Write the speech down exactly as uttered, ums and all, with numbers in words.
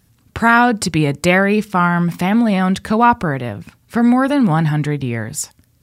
Proud to be a dairy farm family-owned cooperative for more than one hundred years.